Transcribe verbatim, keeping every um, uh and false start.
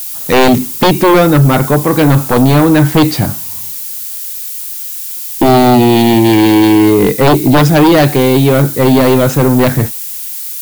el título nos marcó porque nos ponía una fecha. Y yo sabía que ella, ella iba a hacer un viaje